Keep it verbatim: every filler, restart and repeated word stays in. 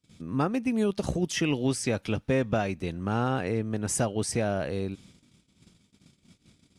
מה מדיניות החוץ של רוסיה כלפי ביידן? מה מנסה רוסיה